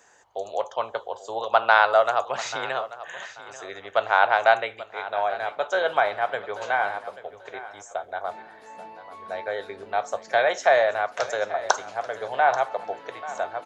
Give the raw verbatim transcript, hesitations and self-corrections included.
ผมอดทนกับอดสู้กับมันนานแล้วนะครับวันนี้นะครับสื่อจะมีปัญหาทางด้านเทคนิคเล็กน้อยนะครับก็เจอกันใหม่นะครับในวิดีโอข้างหน้านะครับกับผมกฤษ จีสันนะครับอะไรก็อย่าลืมนะครับ ซับสไครบ์ ไลค์ แชร์นะครับก็เจอกันใหม่จริงครับในวิดีโอข้างหน้าครับกับผมกฤษ จีสันครับ